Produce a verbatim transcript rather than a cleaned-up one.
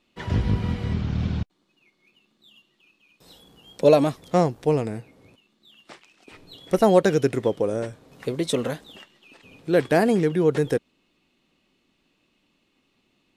போகலாமா? ஆ போகலாண்ணே. இப்போ தான் ஓட்ட கற்றுட்ருப்பா போல. எப்படி சொல்கிற? இல்லை டேனிங்கில் எப்படி ஓட்டுன்னு தெரியல.